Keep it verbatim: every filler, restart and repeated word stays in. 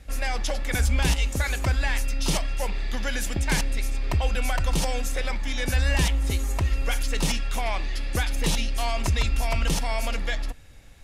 Now choking asthmatics, anaphylactic, shot from gorillas with tactics. Holding microphones till I'm feeling lactic. Raps elite calm, raps elite arms, napalm in the palm on the vet.